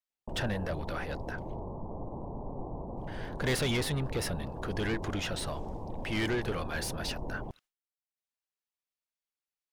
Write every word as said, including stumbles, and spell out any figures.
쫓아낸다고도 하였다. 그래서 예수님께서는 그들을 부르셔서 비유를 들어 말씀하셨다.